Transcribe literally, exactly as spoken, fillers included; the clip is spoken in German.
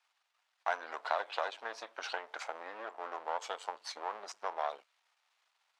Eine lokal gleichmäßig beschränkte Familie holomorpher Funktionen ist normal.